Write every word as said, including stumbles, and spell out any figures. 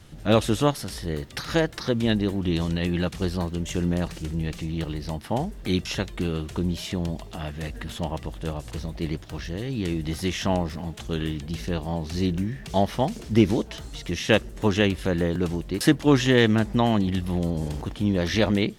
Alors ce soir, ça s'est très très bien déroulé. On a eu la présence de Monsieur le maire qui est venu accueillir les enfants et chaque commission avec son rapporteur a présenté les projets. Il y a eu des échanges entre les différents élus, enfants, des votes, puisque chaque projet il fallait le voter. Ces projets maintenant ils vont continuer à germer